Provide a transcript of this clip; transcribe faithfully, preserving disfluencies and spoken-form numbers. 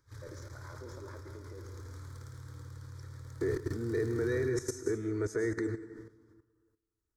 هتوصل لحد فين تاني؟ المدارس، المساجد،